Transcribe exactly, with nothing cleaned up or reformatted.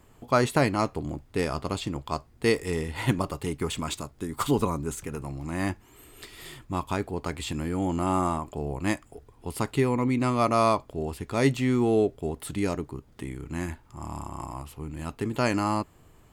紹介したいなと思って新しいのを買って、えー、また提供しましたっていうことなんですけれどもね。まあ開高健のようなこうねお酒を飲みながらこう世界中をこう釣り歩くっていうね、あそういうのやってみたいな。